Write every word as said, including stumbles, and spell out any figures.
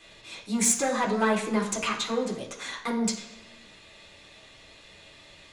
You still had life enough to catch hold of it, and